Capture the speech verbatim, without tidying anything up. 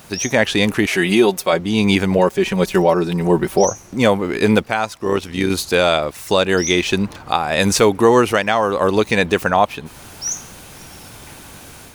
that you can actually increase your yields by being even more efficient with your water than you were before. You know, in the past, growers have used uh, flood irrigation, uh, and so growers right now are, are looking at different options.